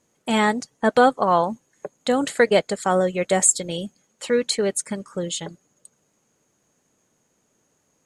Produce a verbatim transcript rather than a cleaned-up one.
And, above all, don't forget to follow your destiny through to its conclusion.